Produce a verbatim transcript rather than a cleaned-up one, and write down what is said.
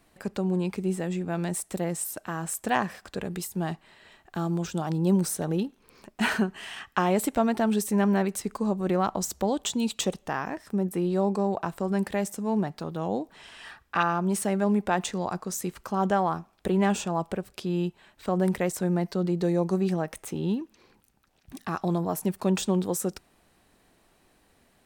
K tomu niekedy zažívame stres a strach, ktoré by sme možno ani nemuseli. A ja si pamätám, že si nám na výcviku hovorila o spoločných črtách medzi jogou a Feldenkraisovou metódou. A mne sa aj veľmi páčilo, ako si vkladala, prinášala prvky Feldenkraisovej metódy do jogových lekcií. A ono vlastne v končnom dôsledku